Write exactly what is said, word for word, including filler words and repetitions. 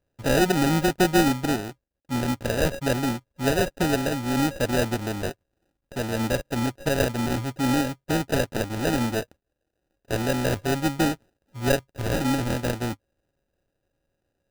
Guide ನನ್ನ ಜೊತೆಗೆ ಇದ್ದರೂ ನನ್ನ ಪ್ರಯಾಸದಲ್ಲಿ ವ್ಯವಸ್ಥೆಗೆಲ್ಲ ಏನೂ ಸರಿಯಾಗಿರಲಿಲ್ಲ. ಕೆಲವೊಂದಷ್ಟು ಮುಖ್ಯವಾದ ಮಾಹಿತಿನೇ ತಿಳ್ಕೊಳಕ್ಕಾಗಿಲ್ಲ ನನಗೆ. ಅಲ್ಲೆಲ್ಲ ಹೋಗಿದ್ದು ವ್ಯರ್ಥ ಅನ್ನೋ ಹಾಗಾಗೋಯ್ತು.